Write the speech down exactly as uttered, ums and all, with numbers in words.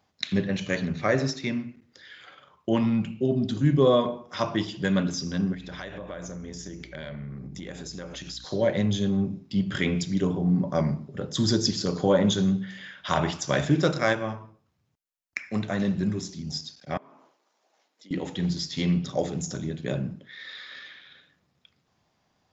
mit entsprechenden Filesystemen. Und oben drüber habe ich, wenn man das so nennen möchte, Hypervisor-mäßig ähm, die F S Logics Core Engine. Die bringt wiederum, ähm, oder zusätzlich zur Core Engine, habe ich zwei Filtertreiber und einen Windows-Dienst, ja, die auf dem System drauf installiert werden.